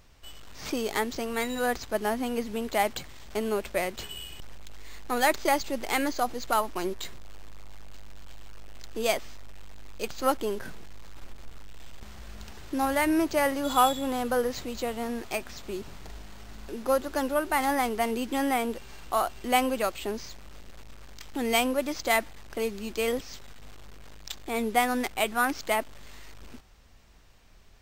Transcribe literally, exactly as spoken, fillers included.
See, I'm saying many words, but nothing is being typed in Notepad. Now let's test with M S Office PowerPoint. Yes, it's working. Now let me tell you how to enable this feature in X P. Go to Control Panel and then Regional and uh, Language options. On Languages tab, click Details, and then on the Advanced tab,